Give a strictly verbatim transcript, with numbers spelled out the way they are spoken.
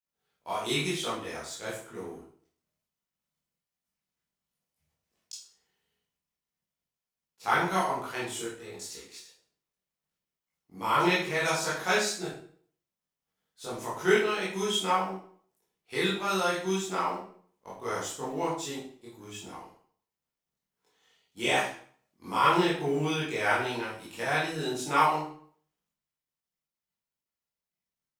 og ikke som deres skriftkloge. Tanker omkring søndagens tekst. Mange kalder sig kristne, som forkynder i Guds navn, helbreder i Guds navn og gør store ting i Guds navn. Ja, mange gode gerninger i kærlighedens navn,